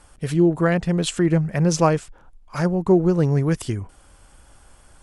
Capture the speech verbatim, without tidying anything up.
If you will grant him his freedom and his life, I will go willingly with you."